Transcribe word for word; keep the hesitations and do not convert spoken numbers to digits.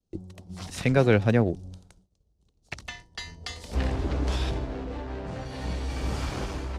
생각을 하냐고.